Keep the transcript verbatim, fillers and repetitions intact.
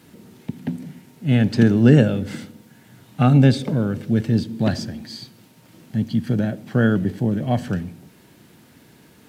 and to live on this earth with his blessings. Thank you for that prayer before the offering.